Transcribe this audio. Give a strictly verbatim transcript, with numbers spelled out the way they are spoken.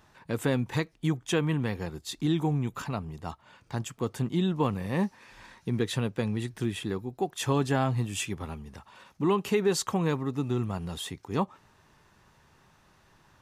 에프엠 백육 점 일 메가헤르츠 일공육 하나입니다. 단축 버튼 일 번에 임백천의 백뮤직 들으시려고 꼭 저장해 주시기 바랍니다. 물론 케이비에스 콩 앱으로도 늘 만날 수 있고요.